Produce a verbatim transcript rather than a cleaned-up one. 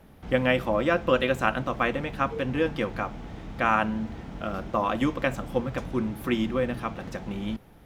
ยังไงขออนุญาตเปิดเอกสารอันต่อไปได้ไหมครับเป็นเรื่องเกี่ยวกับการต่ออายุประกันสังคมให้กับคุณฟรีด้วยนะครับหลังจากนี้